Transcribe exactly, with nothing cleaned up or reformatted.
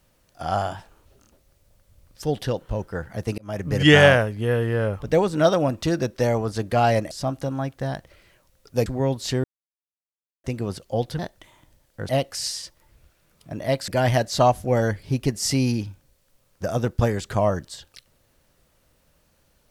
Uh, Full Tilt Poker. I think it might have been yeah, about. Yeah, yeah, yeah. But there was another one, too, that there was a guy in something like that. The World Series, I think it was Ultimate or X. An X guy had software. He could see the other player's cards.